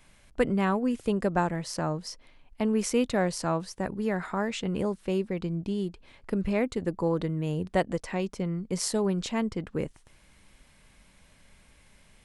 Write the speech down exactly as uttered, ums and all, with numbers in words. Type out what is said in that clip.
But now we think about ourselves, and we say to ourselves that we are harsh and ill-favored indeed compared to the golden maid that the Titan is so enchanted with.